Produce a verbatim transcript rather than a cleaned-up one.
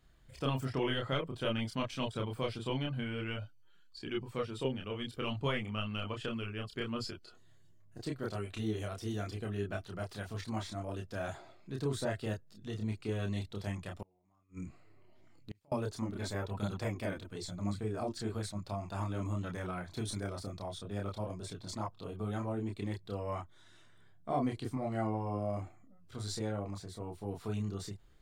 Av förståeliga skäl på träningsmatchen också här på försäsongen. Hur ser du på försäsongen? Då har vi inte spelat om poäng, men vad känner du rent spelmässigt? Jag tycker att vi har tagit kliv hela tiden. Jag tycker att det har blivit bättre och bättre. Första matcherna var lite, lite osäkert, lite mycket nytt att tänka på. Man, det är farligt som man brukar säga att åka inte att tänka rätt på isen. Man ska, allt ska ske spontant. Det handlar om hundradelar, tusendelar stundtals. Så det gäller att ta de besluten snabbt. Och i början var det mycket nytt och ja, mycket för många att processera om man säger så, och få, få in det och sitta.